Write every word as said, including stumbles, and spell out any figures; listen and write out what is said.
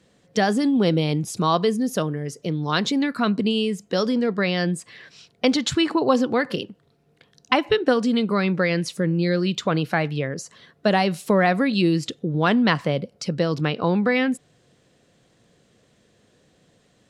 dozen women, small business owners, in launching their companies, building their brands, and to tweak what wasn't working. I've been building and growing brands for nearly twenty-five years, but I've forever used one method to build my own brands